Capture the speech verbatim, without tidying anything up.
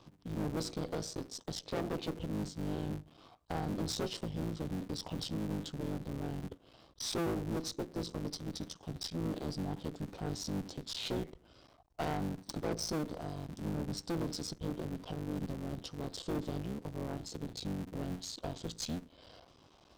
you know, risking assets, a strong Japanese yen, um, in search for haven is continuing to weigh on the rand. So we expect this volatility to continue as market repricing takes shape. Um, that said, uh, you know, we still anticipate a recovery in the rand towards fair value of around seventeen rand fifty.